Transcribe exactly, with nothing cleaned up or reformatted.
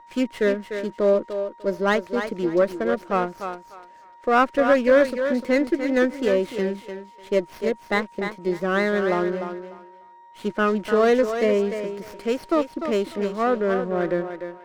future, she thought, was likely to be worse than her past. For after her years of contented renunciation, she had slipped back into desire and longing. She found joyless days of distasteful occupation harder and harder.